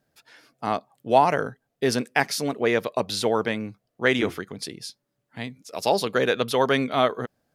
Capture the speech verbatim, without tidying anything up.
Uh, water is an excellent way of absorbing radio frequencies, right? It's also great at absorbing uh,